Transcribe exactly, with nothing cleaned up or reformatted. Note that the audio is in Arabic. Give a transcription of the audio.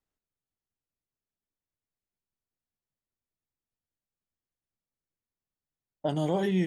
انا رايي